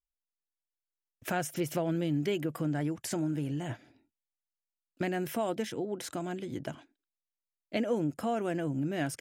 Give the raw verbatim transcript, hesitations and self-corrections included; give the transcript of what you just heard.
Fast visst var hon myndig och kunde ha gjort som hon ville. Men en faders ord ska man lyda. En ungkar och en ungmö